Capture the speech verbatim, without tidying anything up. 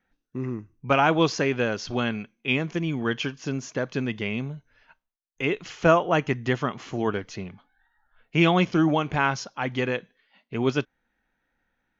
Mm-hmm. But I will say this, when Anthony Richardson stepped in the game, it felt like a different Florida team. He only threw one pass. I get it. It was a